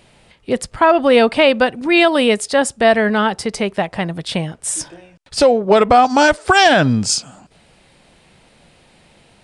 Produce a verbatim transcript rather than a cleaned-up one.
it's probably okay, but really it's just better not to take that kind of a chance. So what about my friends?